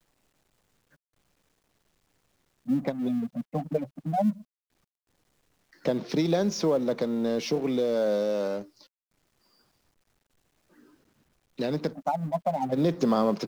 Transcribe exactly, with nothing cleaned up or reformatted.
كان شغل كان فريلانس ولا كان شغل؟ يعني انت بتتعامل مثلا على النت، ما ما